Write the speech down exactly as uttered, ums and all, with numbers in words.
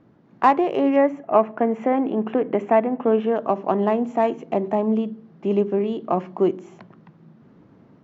Other areas of concern include the sudden closure of online sites and timely delivery of goods.